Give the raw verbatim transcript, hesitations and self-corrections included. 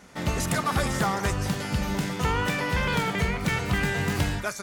It's got my face on it. That's